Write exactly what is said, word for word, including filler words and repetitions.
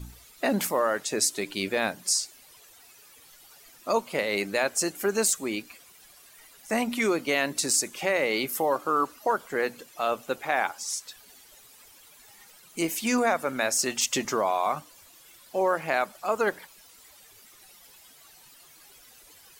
and for artistic events. Okay, that's it for this week. Thank you again to Sakei for her portrait of the past. If you have a message to draw or have other